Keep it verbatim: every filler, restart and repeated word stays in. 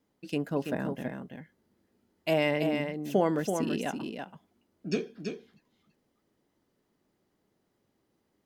co-founder, co-founder and, and former, former C E O. C E O. Do, do,